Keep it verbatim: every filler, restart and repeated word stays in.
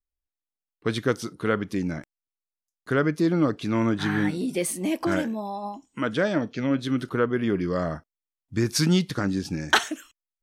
ポジ活、比べていない。比べているのは昨日の自分。あ、いいですね、これも。はい、まあ、ジャイアンは昨日の自分と比べるよりは、別にって感じですね。